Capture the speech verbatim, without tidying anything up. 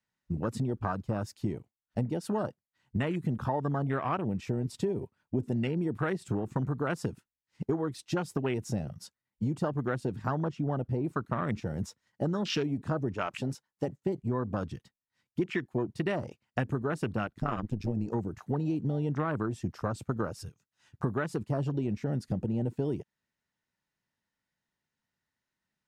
what's in your podcast queue. And guess what? Now you can call them on your auto insurance too with the Name Your Price tool from Progressive. It works just the way it sounds. You tell Progressive how much you want to pay for car insurance, and they'll show you coverage options that fit your budget. Get your quote today at Progressive dot com to join the over twenty-eight million drivers who trust Progressive. Progressive Casualty Insurance Company and Affiliate.